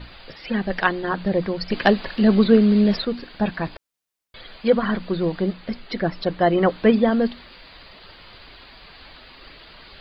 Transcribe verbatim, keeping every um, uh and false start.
ሲያበቃና በረዶ ሲቀልጥ ለጉዞ የሚነሱት በርካታ የባህር ጉዞ ግን እጅግ አስቸጋሪ ነው። በየዓመቱ